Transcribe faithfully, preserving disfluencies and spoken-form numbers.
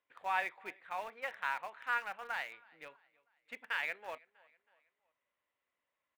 ควายขวิดเขาเหี้ยขาเขาข้างละเท่าไหร่เดี๋ยวชิบหายกันหมด